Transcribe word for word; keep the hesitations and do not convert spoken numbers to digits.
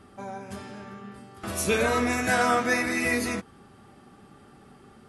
Tell me now, baby, is it